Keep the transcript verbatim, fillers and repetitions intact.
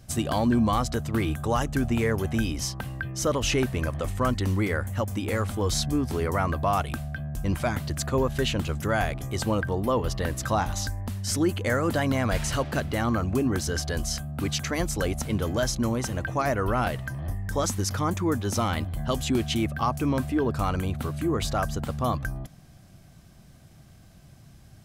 The all-new Mazda three glide through the air with ease. Subtle shaping of the front and rear help the air flow smoothly around the body. In fact, its coefficient of drag is one of the lowest in its class. Sleek aerodynamics help cut down on wind resistance, which translates into less noise and a quieter ride. Plus, this contoured design helps you achieve optimum fuel economy for fewer stops at the pump.